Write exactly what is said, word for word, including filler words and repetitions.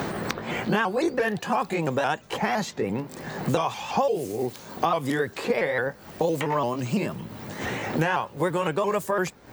Now, we've been talking about casting the whole of your care over on him. Now, we're going to go to First